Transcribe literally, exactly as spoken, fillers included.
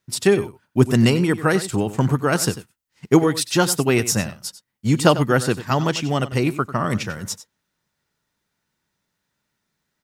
too, with the Name Your Price tool from Progressive. It works just the way it sounds. You tell Progressive how much you want to pay for car insurance,